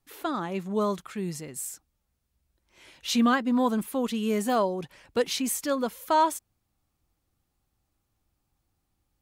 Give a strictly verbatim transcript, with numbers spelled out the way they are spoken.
five world cruises. She might be more than forty years old, but she's still the fastest